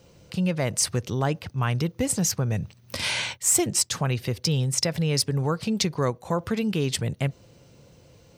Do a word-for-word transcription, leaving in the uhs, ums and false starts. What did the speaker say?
events with like-minded businesswomen. Since twenty fifteen, Stephanie has been working to grow corporate engagement and